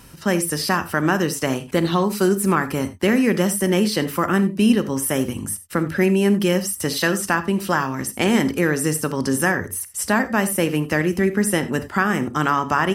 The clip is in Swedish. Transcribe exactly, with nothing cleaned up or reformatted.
place to shop for Mother's Day than Whole Foods Market. They're your destination for unbeatable savings, from premium gifts to show-stopping flowers and irresistible desserts. Start by saving thirty-three percent with Prime on all body